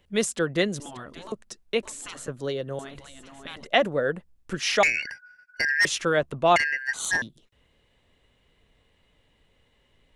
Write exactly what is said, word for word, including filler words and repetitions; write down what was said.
Mister Dinsmore looked excessively annoyed, and Edward pushed her at the bottom.